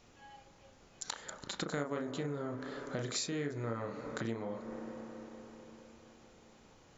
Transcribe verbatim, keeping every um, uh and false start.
Кто такая Валентина Алексеевна Климова?